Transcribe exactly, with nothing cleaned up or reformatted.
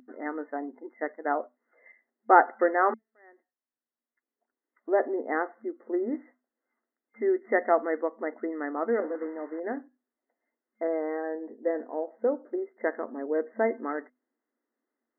Amazon. You can check it out. But for now, my friend, let me ask you, please, to check out my book, My Queen, My Mother, A Living Novena. And then also, please check out my website, Marge.